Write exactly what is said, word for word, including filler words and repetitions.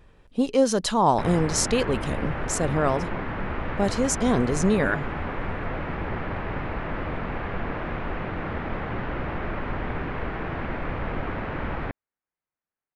"He is a tall and stately king," said Harold, "but his end is near."